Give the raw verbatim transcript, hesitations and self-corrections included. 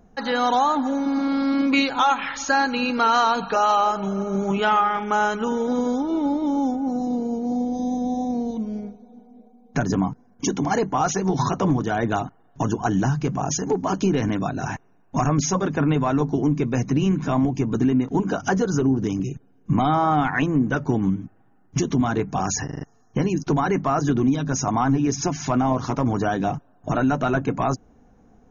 أجرهم بأحسن ما كانوا يعملون। तर्जमा, जो तुम्हारे पास है वो खत्म हो जाएगा और जो अल्लाह के पास है वो बाकी रहने वाला है, और हम सब्र करने वालों को उनके बेहतरीन कामों के बदले में उनका अजर जरूर देंगे। मा इंदकुम, जो तुम्हारे पास है, यानी तुम्हारे पास जो दुनिया का सामान है ये सब फना और खत्म हो जाएगा, और अल्लाह ताला के पास